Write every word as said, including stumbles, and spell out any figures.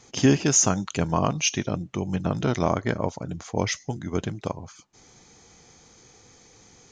Kirche Sankt German steht an dominanter Lage auf einem Vorsprung über dem Dorf.